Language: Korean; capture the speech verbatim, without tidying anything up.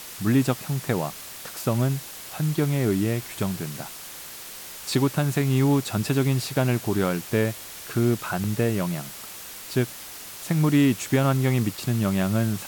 물리적 형태와 특성은 환경에 의해 규정된다. 지구 탄생 이후 전체적인 시간을 고려할 때 그 반대 영향, 즉 생물이 주변 환경에 미치는 영향은